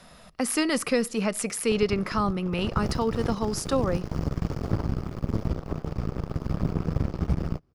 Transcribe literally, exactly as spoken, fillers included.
As soon as Kirsty had succeeded in calming me, I told her the whole story.